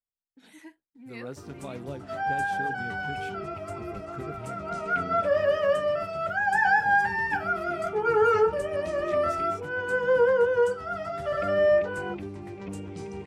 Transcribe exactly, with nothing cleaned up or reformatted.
the yeah. rest of my life. That showed me a picture of what could have happened.